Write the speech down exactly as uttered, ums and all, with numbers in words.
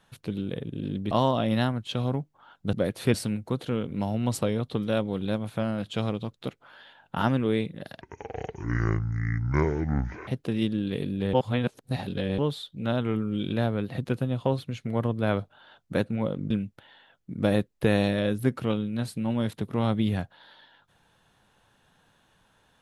شفت ال... ال... اه اي نعم اتشهروا، بس بقت فرس من كتر ما هم صيطوا اللعبة، واللعبة فعلا اتشهرت اكتر. عملوا ايه يعني نقلوا الحتة دي اللي خلينا نفتح ال- بص، نقلوا اللعبة لحتة تانية خالص، مش مجرد لعبة، بقت مو... بقت آه، ذكرى للناس ان هم يفتكروها بيها.